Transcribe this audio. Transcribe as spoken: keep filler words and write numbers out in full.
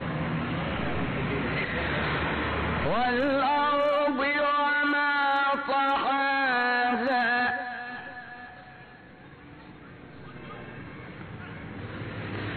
والأرض وما طحاها